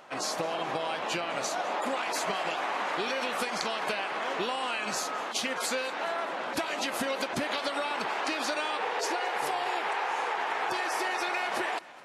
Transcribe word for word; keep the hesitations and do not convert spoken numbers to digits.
And stolen by Jonas. Great smother. Little things like that. Lyons chips it. Dangerfield to pick on the run. Gives it up. Slam forward. This is an epic.